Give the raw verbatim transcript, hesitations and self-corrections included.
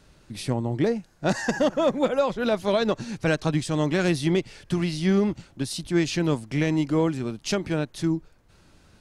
en anglais, hein ou alors je la ferai, non. Enfin, la traduction en anglais, résumé. To resume the situation of Gleneagles, it was a champion at two.